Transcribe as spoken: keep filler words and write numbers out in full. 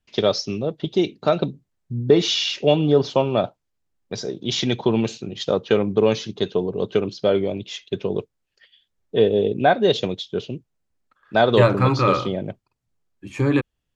fikir aslında. Peki kanka, beş on yıl sonra mesela işini kurmuşsun, işte atıyorum drone şirketi olur, atıyorum siber güvenlik şirketi olur. Ee, nerede yaşamak istiyorsun? Nerede Ya oturmak kanka istiyorsun yani? şöyle